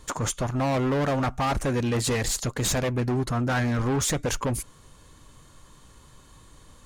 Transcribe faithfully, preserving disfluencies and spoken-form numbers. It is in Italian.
Stornò allora una parte dell'esercito che sarebbe dovuto andare in Russia per sconfiggere